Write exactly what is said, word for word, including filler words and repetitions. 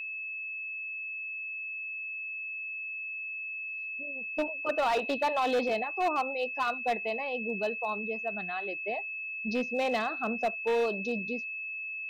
तुमको तो आईटी का नॉलेज है ना, तो हम एक काम करते हैं ना, एक गूगल फॉर्म जैसा बना लेते हैं जिसमें ना हम सबको जिस जिस